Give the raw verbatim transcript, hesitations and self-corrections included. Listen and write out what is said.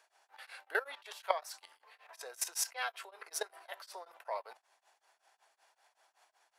Barry Jashkowski says Saskatchewan is an excellent province